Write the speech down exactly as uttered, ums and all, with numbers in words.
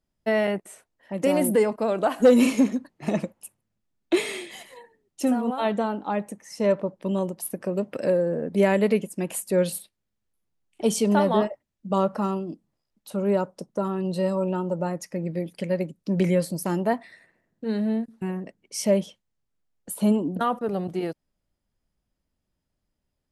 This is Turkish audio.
Evet. Deniz de Acayip. yok orada. Evet. Tüm Tamam. bunlardan artık şey yapıp bunalıp sıkılıp e, bir yerlere gitmek istiyoruz. Eşimle Tamam. de Balkan turu yaptık daha önce. Hollanda, Belçika gibi ülkelere gittim biliyorsun sen de. Hı hı. E, şey sen Ne yapalım diye.